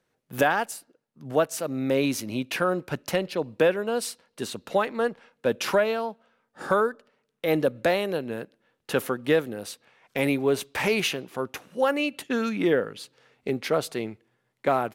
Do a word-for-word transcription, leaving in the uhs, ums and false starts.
That's what's amazing. He turned potential bitterness, disappointment, betrayal, hurt, and abandonment to forgiveness. And he was patient for twenty-two years in trusting God